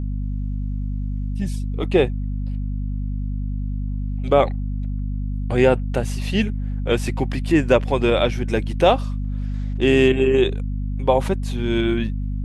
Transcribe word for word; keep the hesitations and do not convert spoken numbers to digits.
Six. Ok. Bah, regarde, t'as six fils. Euh, c'est compliqué d'apprendre à jouer de la guitare. Et bah en fait, euh,